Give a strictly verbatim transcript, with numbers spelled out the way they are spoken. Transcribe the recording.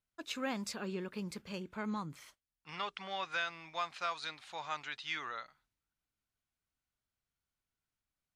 What rent are you looking to pay per month? Not more than one thousand four hundred euro.